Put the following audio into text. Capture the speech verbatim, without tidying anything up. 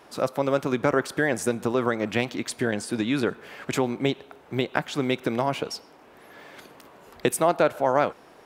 So a fundamentally better experience than delivering a janky experience to the user, which will make, may actually make them nauseous. It's not that far out.